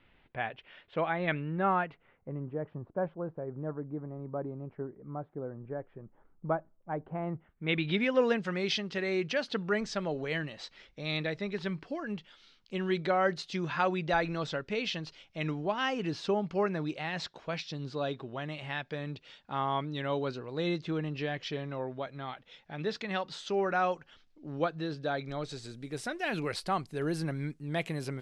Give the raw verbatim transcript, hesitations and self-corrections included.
patch. So I am not an injection specialist. I've never given anybody an intramuscular injection. But I can maybe give you a little information today just to bring some awareness. And I think it's important in regards to how we diagnose our patients and why it is so important that we ask questions like when it happened, um, you know, was it related to an injection or whatnot. And this can help sort out what this diagnosis is, because sometimes we're stumped. There isn't a mechanism